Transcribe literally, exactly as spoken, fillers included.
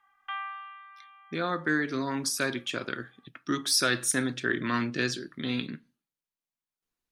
They are buried alongside each other at Brookside Cemetery, Mount Desert, Maine.